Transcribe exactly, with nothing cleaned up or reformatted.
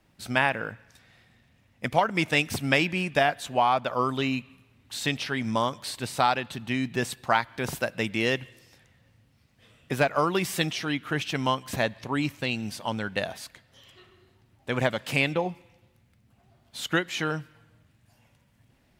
matter. And part of me thinks maybe that's why the early century monks decided to do this practice that they did, is that early century Christian monks had three things on their desk. They would have a candle, scripture,